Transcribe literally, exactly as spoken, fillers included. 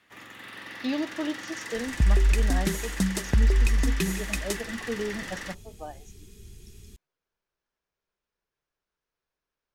Die junge Polizistin machte den Eindruck, als müsste sie sich mit ihren älteren Kollegen erst noch beweisen.